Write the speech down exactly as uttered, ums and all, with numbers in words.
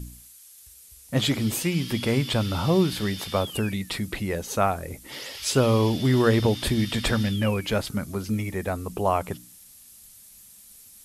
As you can see, the gauge on the hose reads about thirty-two P S I, so we were able to determine no adjustment was needed on the block.